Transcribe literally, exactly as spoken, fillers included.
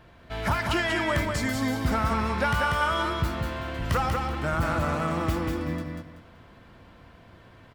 I can't wait to come down, drop down.